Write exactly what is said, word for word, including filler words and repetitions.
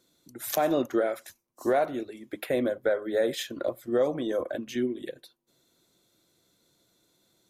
The final draft gradually became a variation of Romeo and Juliet.